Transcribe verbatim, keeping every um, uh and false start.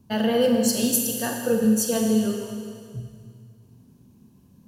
La Red Museística Provincial de Lugo.